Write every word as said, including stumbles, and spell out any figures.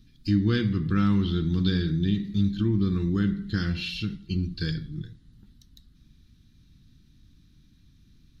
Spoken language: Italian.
I web browser moderni includono web cache interne.